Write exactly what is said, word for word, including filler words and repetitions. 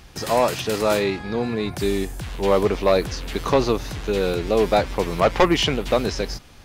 As arched as I normally do, or I would have liked, because of the lower back problem. I probably shouldn't have done this exercise.